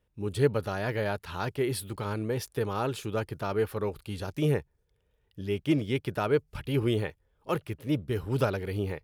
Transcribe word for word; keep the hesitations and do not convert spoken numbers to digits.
مجھے بتایا گیا تھا کہ اس دکان میں استعمال شدہ کتابیں فروخت کی جاتی ہیں لیکن یہ کتابیں پھٹی ہوئی ہیں اور کتنی بے ہودہ لگ رہی ہیں۔